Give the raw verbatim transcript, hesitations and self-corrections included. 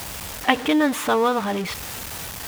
Akken ad nessaweḍ ɣer yisefra.